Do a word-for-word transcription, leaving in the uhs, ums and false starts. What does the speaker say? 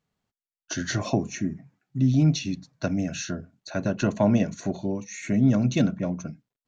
直至后续李英吉的面试才在这方面符合巡洋舰的标准。